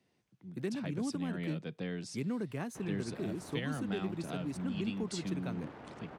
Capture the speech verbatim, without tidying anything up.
type of scenario that there's there's a fair amount of needing to like